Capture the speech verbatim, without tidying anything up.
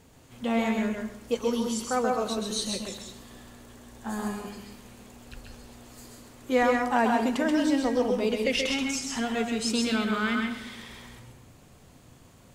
diameter, at least, probably closer to six. Um, yeah, uh, you can turn these into little betta fish tanks. I don't know if you've seen it online.